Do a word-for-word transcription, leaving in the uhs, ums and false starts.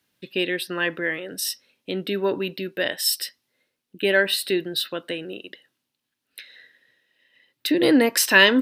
educators and librarians and do what we do best, get our students what they need. Tune in next time